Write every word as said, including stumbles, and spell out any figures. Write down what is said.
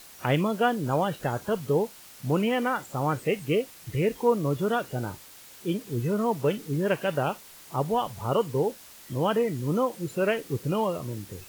ᱟᱭᱢᱟᱜᱟᱱ ᱱᱟᱣᱟ ᱥᱴᱟᱨᱴᱟᱯ ᱫᱚ ᱢᱚᱱᱮᱭᱟᱱᱟᱜ ᱥᱟᱶᱟᱨ ᱥᱮᱡ ᱜᱮ ᱰᱷᱮᱨ ᱠᱚ ᱱᱚᱡᱚᱨᱟᱜ ᱠᱟᱱᱟ ᱾ ᱤᱧ ᱩᱭᱦᱟᱹᱨ ᱦᱚᱸ ᱵᱟᱹᱧ ᱩᱭᱦᱟᱹᱨ ᱟᱠᱟᱫᱟ ᱟᱵᱚᱣᱟᱜ ᱵᱷᱟᱨᱚᱛ ᱫᱚ ᱱᱚᱣᱟ ᱨᱮ ᱱᱩᱱᱟᱹᱜ ᱩᱥᱟᱹᱨᱟᱭ ᱩᱛᱱᱟᱹᱣᱟ ᱢᱮᱱᱛᱮ ᱾